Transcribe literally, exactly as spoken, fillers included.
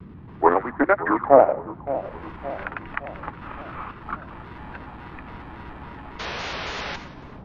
When we connect your call.